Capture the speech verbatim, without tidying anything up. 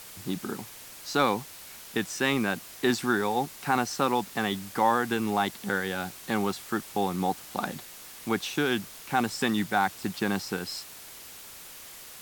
Hebrew. So it's saying that Israel kind of settled in a garden-like area and was fruitful and multiplied, which should kind of send you back to Genesis